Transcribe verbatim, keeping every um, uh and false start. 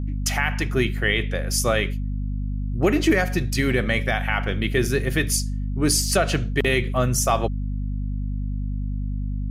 tactically create this? Like, what did you have to do to make that happen? Because if it's it was such a big unsolvable